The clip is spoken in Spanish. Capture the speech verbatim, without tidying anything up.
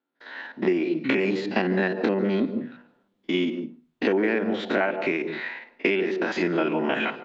de Grey's Anatomy y te voy a demostrar que él está haciendo algo malo.